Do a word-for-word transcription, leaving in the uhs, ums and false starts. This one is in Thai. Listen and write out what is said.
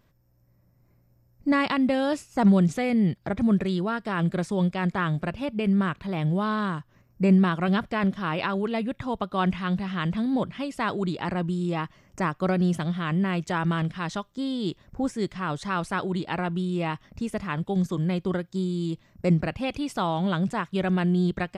นายอันเดอร์ส แซมมวนเซนรัฐมนตรีว่าการกระทรวงการต่างประเทศเดนมาร์กแถลงว่าเดนมาร์กระงับการขายอาวุธและยุทโธปกรณ์ทางทหารทั้งหมดให้ซาอุดิอาระเบียจากกรณีสังหารนายจามานคาชอกกี้ผู้สื่อข่าวชาวซาอุดิอาระเบียที่สถานกงสุลในตุรกีเป็นประเทศที่สองหลังจากเยอรมนีประก